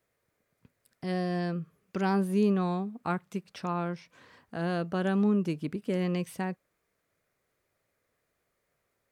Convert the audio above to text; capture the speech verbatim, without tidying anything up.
e, Branzino, Arctic Char, e, Barramundi gibi geleneksel